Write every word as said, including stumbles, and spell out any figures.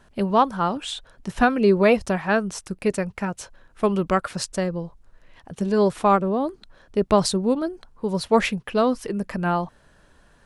In one house, the family waved their hands to Kit and Kat from the breakfast table, and a little farther on, they passed a woman who was washing clothes in the canal.